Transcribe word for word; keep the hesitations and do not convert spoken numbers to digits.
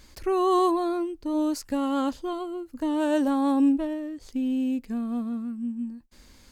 troant os gallaf gael ambell i gan.